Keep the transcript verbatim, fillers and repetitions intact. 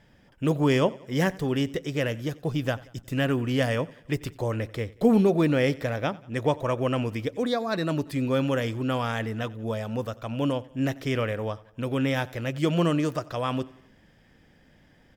Nũgũ ĩyo yatũrĩte igeragia kũhitha itina rĩu rĩayo rĩtikoneke. Kũu nũgũ ĩno yaikaraga nĩ gwakoragwo na mũthige ũrĩa warĩ na mũting'oe mũraihu na warĩ na guoya mũthaka mũno na kĩrorerwa. Nũgũ nĩ yakenagio mũno nĩ ũthaka wa mũting'oe